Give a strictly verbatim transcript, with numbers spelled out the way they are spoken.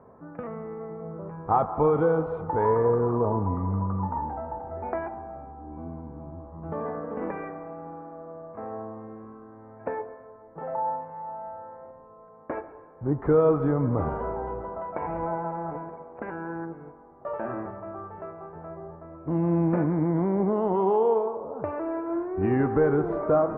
I put a spell on you because you're mine. Mm-hmm. You better stop